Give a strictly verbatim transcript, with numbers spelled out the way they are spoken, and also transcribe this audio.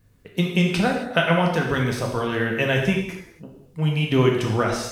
And, and can I, I wanted to bring this up earlier, and I think we need to address